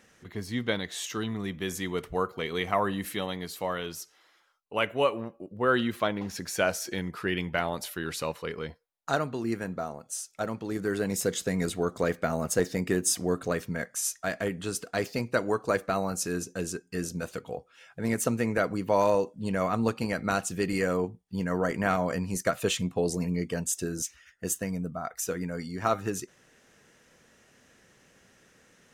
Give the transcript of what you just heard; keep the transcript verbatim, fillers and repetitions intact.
Because you've been extremely busy with work lately. How are you feeling as far as like what, where are you finding success in creating balance for yourself lately? I don't believe in balance. I don't believe there's any such thing as work-life balance. I think it's work-life mix. I, I just, I think that work-life balance is, is, is mythical. I think it's something that we've all, you know, I'm looking at Matt's video, you know, right now, and he's got fishing poles leaning against his, his thing in the back. So, you know, you have his